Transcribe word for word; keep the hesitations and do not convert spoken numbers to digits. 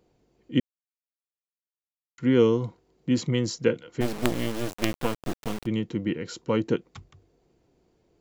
If real, this means that Facebook users' data could continue to be exploited.